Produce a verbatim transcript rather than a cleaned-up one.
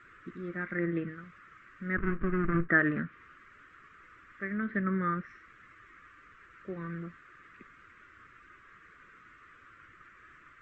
y era re lindo. Me arranqué de ir a Italia, pero no sé nomás cuándo.